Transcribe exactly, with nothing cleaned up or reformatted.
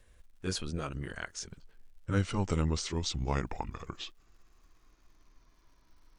This was not a mere accident. And I felt that I must throw some light upon matters.